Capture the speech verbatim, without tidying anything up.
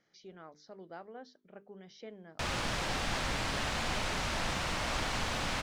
saludables, reconeixent-ne